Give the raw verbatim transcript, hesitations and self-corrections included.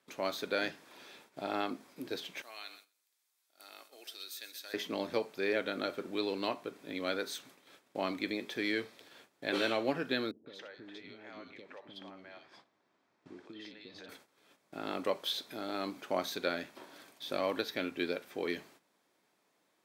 twice a day, um, just to try and uh, alter the sensational help there. I don't know if it will or not, but anyway, that's why I'm giving it to you. And then I want to demonstrate to you how it drops in my mouth. Uh, drops um, twice a day. So I'm just going to do that for you.